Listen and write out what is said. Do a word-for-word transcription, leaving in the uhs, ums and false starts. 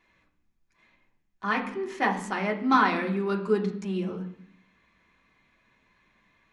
I confess I admire you a good deal.